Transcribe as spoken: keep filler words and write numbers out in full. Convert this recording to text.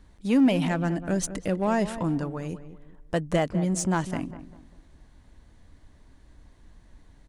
You may have unearthed a wife on the way, but that means nothing.